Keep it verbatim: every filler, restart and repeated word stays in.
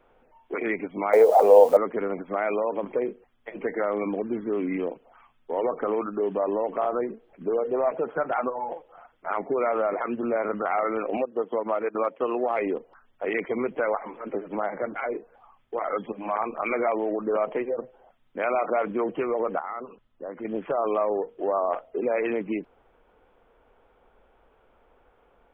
wixii kismaayo waxa loo qaban karin kismaayo loo qabtay inta kale muqdisho iyo goobo kale oo dhow baa loo qaaday dhibaato ka dhacdo waxaan ku raadaa alxamdulillaah rabbil caalamiin ummadda Soomaaliyeed dhibaato lagu hayo ayay kamid tahay wax maanta kismaayo ka dhacay wax cusub maan annaga ugu dhibaatay yar meelaha qaar joogtay uga dhacaan laakiin insha Allah waa ilaahay inagii